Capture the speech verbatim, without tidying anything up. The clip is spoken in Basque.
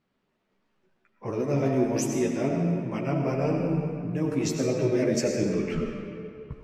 Ordenagailu guztietan, banan-banan, neuk instalatu behar izaten dut.